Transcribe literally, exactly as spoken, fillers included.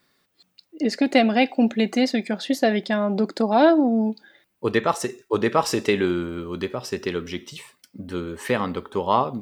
Est-ce que tu aimerais compléter ce cursus avec un doctorat ou... Au départ, c'est, au départ, c'était le, au départ, c'était l'objectif de faire un doctorat